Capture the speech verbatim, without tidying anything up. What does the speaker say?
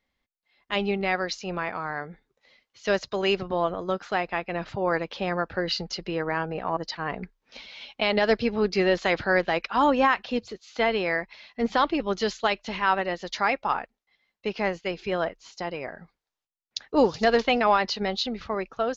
and you never see my arm. So it's believable, and it looks like I can afford a camera person to be around me all the time. And other people who do this, I've heard like, oh yeah, it keeps it steadier. And some people just like to have it as a tripod because they feel it's steadier. Ooh, another thing I wanted to mention before we close